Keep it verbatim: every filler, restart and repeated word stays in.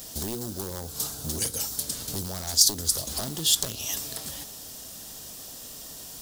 real world rigor. We want our students to understand